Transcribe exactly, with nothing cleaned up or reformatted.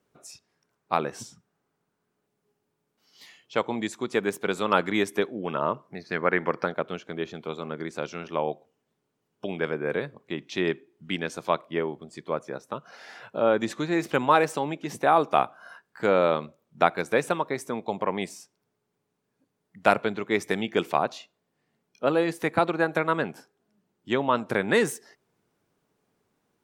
ați ales. Și acum discuția despre zona gri este una. Mi se pare important că atunci când ești într-o zonă gri să ajungi la un punct de vedere. Ok, ce e bine să fac eu în situația asta. Uh, discuția despre mare sau mic este alta. Că dacă îți dai seama că este un compromis, dar pentru că este mic îl faci, ăla este cadrul de antrenament. Eu mă antrenez